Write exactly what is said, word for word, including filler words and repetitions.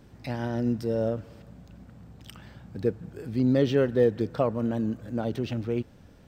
And uh, the, we measured the, the carbon and nitrogen rate.